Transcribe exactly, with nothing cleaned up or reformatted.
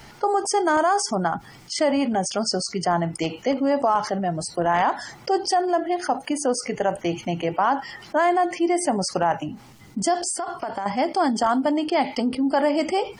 तो मुझसे नाराज होना। शरीर नजरों से उसकी जानिब देखते हुए वो आखिर में मुस्कुराया तो चंद लम्हे खफकी से उसकी तरफ देखने के बाद रायना धीरे से मुस्कुरा दी। जब सब पता है तो अनजान बनने की एक्टिंग क्यों कर रहे थे?